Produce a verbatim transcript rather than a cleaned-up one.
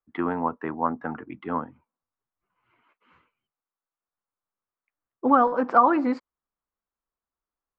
doing what they want them to be doing? Well, it's always useful